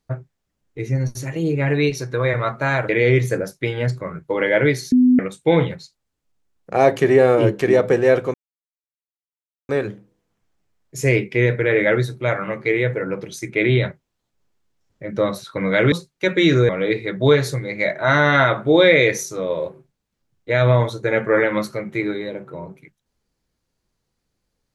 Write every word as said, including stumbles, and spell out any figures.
diciendo, salí, Garbizo, te voy a matar. Quería irse a las piñas con el pobre Garbizo, con los puños. Ah, quería, Y, quería y pelear con él. sí, quería pelear. Y Garbizo, claro, no quería, pero el otro sí quería. Entonces, cuando Garbizo, ¿qué apellido? Cuando le dije, Bueso, me dije, ah, Bueso, ya vamos a tener problemas contigo. Y era como que,